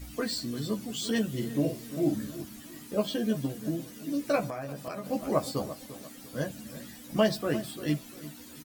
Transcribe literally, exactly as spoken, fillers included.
precisa do servidor público. É o servidor público que trabalha para a população, né? Mas para isso,